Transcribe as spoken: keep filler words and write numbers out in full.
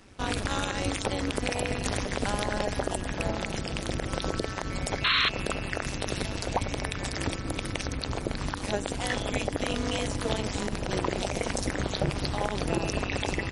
My eyes and ears are because everything is going to be alright.